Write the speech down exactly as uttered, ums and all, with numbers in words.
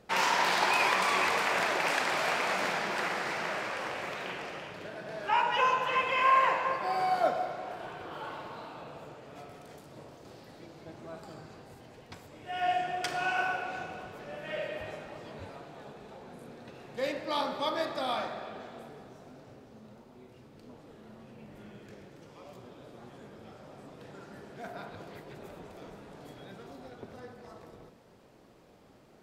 Gameplan, pamiętaj!